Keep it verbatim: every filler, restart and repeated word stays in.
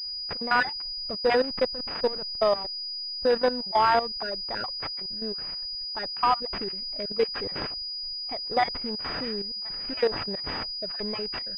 Tonight, a very different sort of girl, driven wild by doubt and youth, by poverty and riches, had led him to the seriousness of her nature.